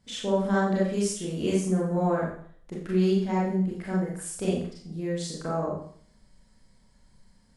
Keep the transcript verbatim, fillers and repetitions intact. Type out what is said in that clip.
Wolfhound of history is no more, the breed having become extinct years ago.